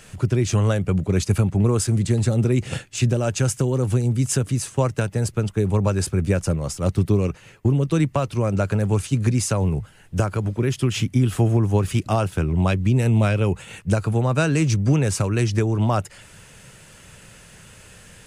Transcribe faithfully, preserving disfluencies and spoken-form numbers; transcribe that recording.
Cu trei și online pe bucurești f m punct r o. Sunt Vicențiu Andrei și de la această oră vă invit să fiți foarte atenți pentru că e vorba despre viața noastră, a tuturor. Următorii patru ani, dacă ne vor fi gri sau nu, dacă Bucureștiul și Ilfovul vor fi altfel, mai bine, mai rău, dacă vom avea legi bune sau legi de urmat,